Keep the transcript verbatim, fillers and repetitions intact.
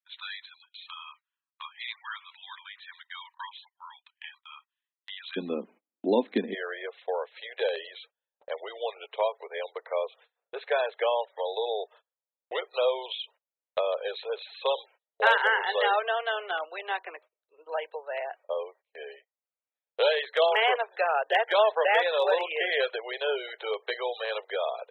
States, and it's uh, uh, anywhere the Lord leads him to go across the world. And uh, he is in the Lufkin area for a few days, and we wanted to talk with him because this guy's gone from a little whip nose, uh, as, as some. Uh, uh, no, no, no, no. We're not going to label that. Okay. Hey, he's gone man from, of God. That's, he's gone from that's being a little kid that we knew to a big old man of God.